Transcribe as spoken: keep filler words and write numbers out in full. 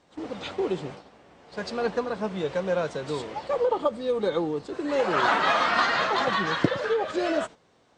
شنو كتضحكوا ولا شنو؟ هادشي مال الكاميرا خفيه، كاميرات هادو كاميرا خفيه ولا عوت، هادي مالو خفيه